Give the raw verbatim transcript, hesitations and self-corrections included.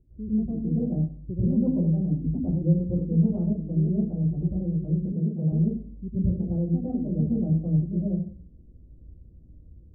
pero no podrán anticipación porque no ha respondido a la salida de los países electorales y porque para evitar que haya fugas con las ideas